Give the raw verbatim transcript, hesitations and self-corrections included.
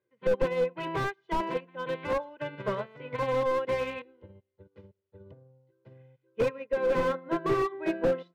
This is the way we brush our teeth on a cold and frosty morning. Here we go round the moon, we push